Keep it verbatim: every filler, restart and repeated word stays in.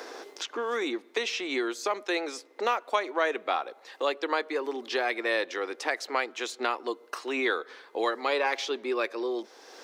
screwy or fishy or something's not quite right about it. Like there might be a little jagged edge, or the text might just not look clear, or it might actually be like a little